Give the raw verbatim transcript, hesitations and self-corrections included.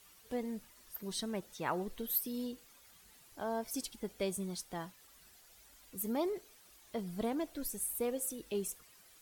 слушаме тялото си, а, всичките тези неща. За мен времето със себе си е